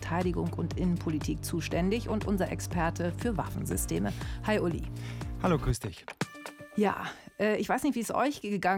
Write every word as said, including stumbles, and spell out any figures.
Verteidigung und Innenpolitik zuständig und unser Experte für Waffensysteme. Hi Uli. Hallo, grüß dich. Ja, äh, ich weiß nicht, wie es euch gegangen